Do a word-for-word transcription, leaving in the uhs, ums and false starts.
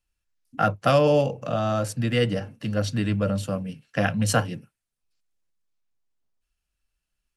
atau eh, sendiri aja, tinggal sendiri bareng suami, kayak misah gitu.